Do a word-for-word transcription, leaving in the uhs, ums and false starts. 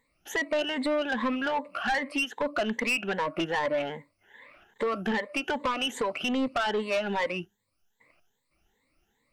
सबसे पहले जो हम लोग हर चीज को कंक्रीट बनाते जा रहे हैं, तो धरती तो पानी सोख ही नहीं पा रही है हमारी।